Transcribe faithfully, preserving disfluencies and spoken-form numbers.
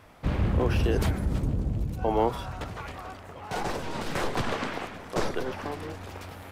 Oh shit. Almost. Upstairs probably.